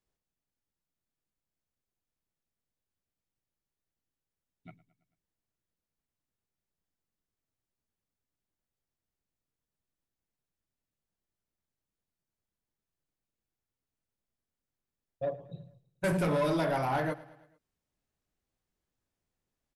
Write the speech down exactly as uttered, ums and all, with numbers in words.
انت بقول لك على حاجه.